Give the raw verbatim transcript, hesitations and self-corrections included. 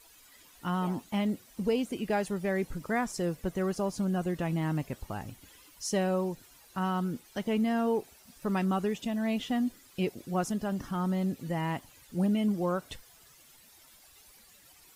Um, yeah. And ways that you guys were very progressive, but there was also another dynamic at play. So, um, like I know for my mother's generation, it wasn't uncommon that women worked